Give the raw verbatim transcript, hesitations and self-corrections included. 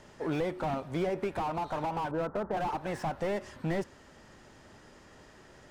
ઉલ્લેખ વીઆઈપી કાળમાં કરવામાં આવ્યો હતો, ત્યારે આપણી સાથે